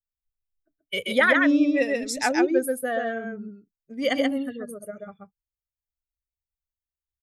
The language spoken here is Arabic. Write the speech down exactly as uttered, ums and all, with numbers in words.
أ يعني يعني م مش مش أوي، أوي بس بس آمم، دي دي أغاني أغاني حلوة حلوة الصراحة. الصراحة.